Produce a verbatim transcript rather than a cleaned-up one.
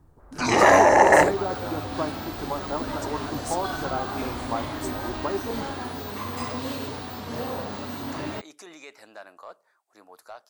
이끌리게 된다는 것 우리 모두가